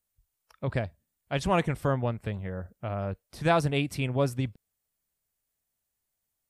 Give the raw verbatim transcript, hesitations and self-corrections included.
Okay. I just want to confirm one thing here. Uh, two thousand eighteen was the